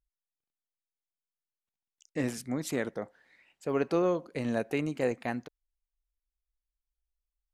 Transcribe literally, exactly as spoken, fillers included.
Es muy cierto. Sobre todo en la técnica de canto.